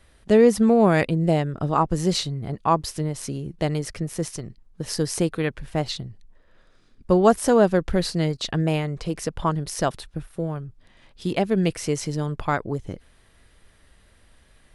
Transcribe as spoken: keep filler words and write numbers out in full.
There is more in them of opposition and obstinacy than is consistent with so sacred a profession. But whatsoever personage a man takes upon himself to perform, he ever mixes his own part with it.